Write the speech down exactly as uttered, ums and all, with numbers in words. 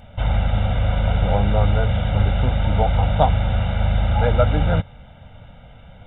Le Honda Neige, ce sont des choses qui vont ensemble. Mais la deuxième